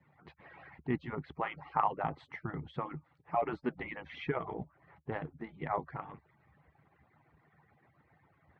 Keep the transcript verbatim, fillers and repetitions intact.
Did you explain how that's true? So how does the data show that the outcome